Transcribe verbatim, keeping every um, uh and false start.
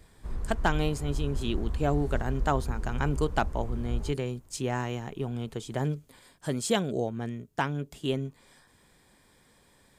较重的生成是有挑夫甲咱斗相共，啊，毋过大部分的即个食呀用的，就是咱很像我们当天